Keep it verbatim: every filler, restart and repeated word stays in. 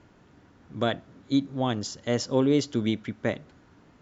but IT wants as always to be prepared